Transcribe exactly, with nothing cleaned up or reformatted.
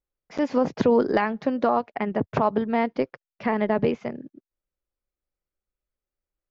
Access was through Langton Dock and the problematic Canada Basin.